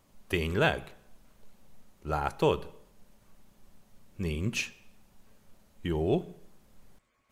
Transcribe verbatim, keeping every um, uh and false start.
Tényleg? Látod? Nincs? Jó?